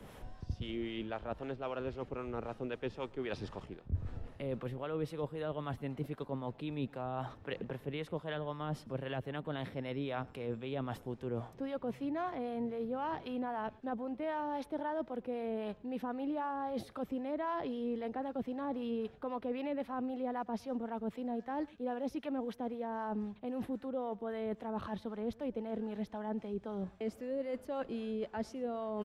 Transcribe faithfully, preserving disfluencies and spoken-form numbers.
Si las razones laborales no fueran una razón de peso, ¿qué hubieras escogido? Eh, pues igual hubiese cogido algo más científico como química. Pre prefería escoger algo más pues, relacionado con la ingeniería, que veía más futuro. Estudio cocina en Leioa y nada, me apunté a este grado porque mi familia es cocinera y le encanta cocinar y como que viene de familia la pasión por la cocina y tal. Y la verdad sí que me gustaría en un futuro poder trabajar sobre esto y tener mi restaurante y todo. Estudio Derecho y ha sido